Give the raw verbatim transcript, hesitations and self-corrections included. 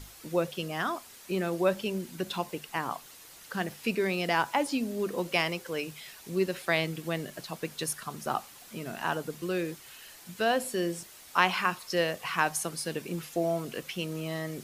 working out, you know, working the topic out, kind of figuring it out as you would organically with a friend when a topic just comes up, you know, out of the blue, versus I have to have some sort of informed opinion